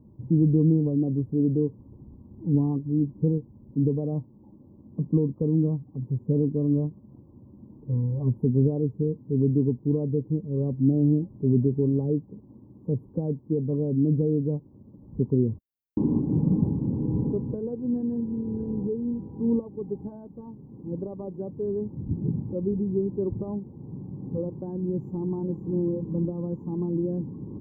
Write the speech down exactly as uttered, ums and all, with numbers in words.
इसी वीडियो में, वरना दूसरी वीडियो वहाँ की फिर दोबारा अपलोड करूँगा, आपसे शेयर करूँगा। तो आपसे गुजारिश है कि वीडियो को पूरा देखें, और आप नए हैं तो वीडियो को लाइक सब्सक्राइब किए बगैर न जाइएगा। शुक्रिया। तो पहले भी मैंने यही टूल आपको दिखाया था हैदराबाद जाते हुए, तो अभी भी यहीं पे रुका हूँ। थोड़ा टाइम, ये सामान इसमें बंधा हुआ है, सामान लिया है।